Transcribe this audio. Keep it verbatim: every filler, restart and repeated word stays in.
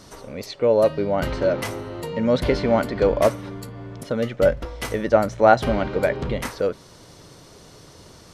So when we scroll up, we want it to, in most cases we want it to go up some image, but if it's on its last one, we want to go back to the beginning. So